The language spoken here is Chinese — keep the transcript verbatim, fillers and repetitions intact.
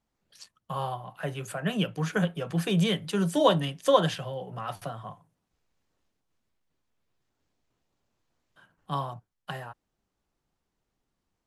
哦，哎，就反正也不是也不费劲，就是做那做的时候麻烦哈。啊，哎呀，